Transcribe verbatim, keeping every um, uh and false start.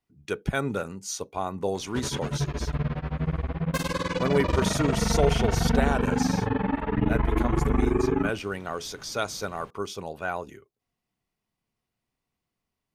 dependence upon those resources. When we pursue social status, that becomes the means of measuring our success and our personal value.